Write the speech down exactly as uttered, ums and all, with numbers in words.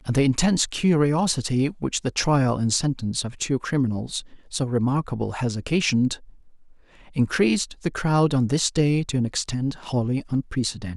and the intense curiosity which the trial and sentence of two criminals so remarkable has occasioned, increased the crowd on this day to an extent wholly unprecedented.